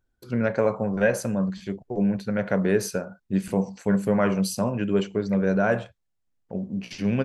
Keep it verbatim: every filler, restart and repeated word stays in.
daquela conversa, mano, que ficou muito na minha cabeça, e foi, foi, foi uma junção de duas coisas, na verdade, de uma